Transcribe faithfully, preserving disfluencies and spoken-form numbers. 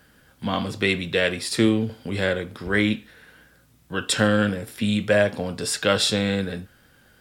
Mama's Baby Daddies two. We had a great return and feedback on discussion and